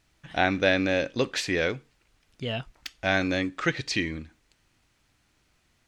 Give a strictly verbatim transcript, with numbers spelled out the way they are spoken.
and then uh, Luxio. Yeah. And then Kricketune.